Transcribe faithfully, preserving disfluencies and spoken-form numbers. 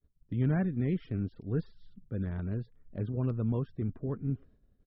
The United Nations lists bananas as one of the most important